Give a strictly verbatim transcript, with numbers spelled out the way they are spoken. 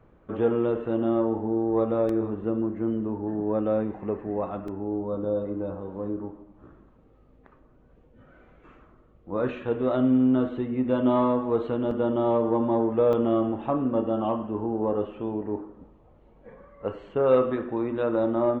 جل ثناؤه ولا يهزم جنده ولا يخلف وعده ولا إله غيره. وأشهد أن سيدنا وسندنا ومولانا محمدا عبده ورسوله السابق إلى الأنام